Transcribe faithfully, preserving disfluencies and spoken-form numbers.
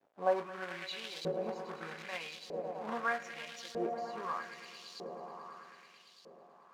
Lady Lungia used to be a maid in the residence of the Xerox.